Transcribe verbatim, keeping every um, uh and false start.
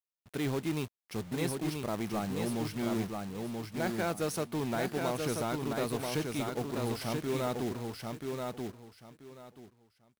tri hodiny, čo dnes už pravidlá neumožňujú. Nachádza sa tu najpomalšia zákruta zo všetkých okruhov šampionátu.